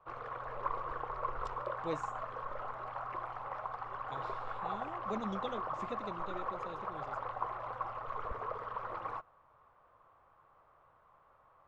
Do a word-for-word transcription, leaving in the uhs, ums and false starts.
Pues, ajá. Bueno, nunca lo, fíjate que nunca había pensado esto como es esto.